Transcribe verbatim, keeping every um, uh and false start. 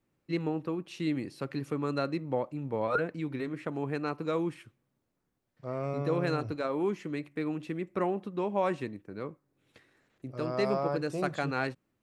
Ele montou o time, só que ele foi mandado imbo- embora e o Grêmio chamou o Renato Gaúcho. Então o Ah, Renato Gaúcho meio que pegou um time pronto do Roger, entendeu? Então teve um ah, pouco dessa entendi. sacanagem